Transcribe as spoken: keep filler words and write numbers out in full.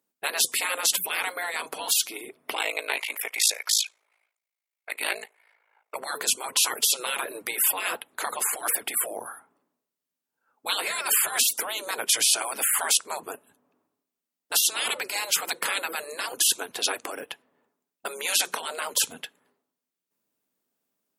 and as pianist Vladimir Yampolsky, playing in nineteen fifty-six. Again, the work is Mozart's Sonata in B-flat, Köchel four fifty-four. We'll hear the first three minutes or so of the first movement. The sonata begins with a kind of announcement, as I put it, a musical announcement.